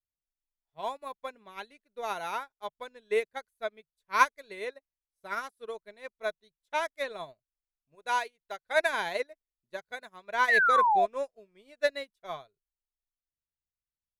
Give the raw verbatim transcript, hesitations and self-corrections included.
हम अपन मालिक द्वारा अपन लेखक समीक्षाक लेल साँस रोकने प्रतीक्षा केलहुँ, मुदा ई तखन आयल जखन हमरा एकर कोनो उम्मीद नहि छल।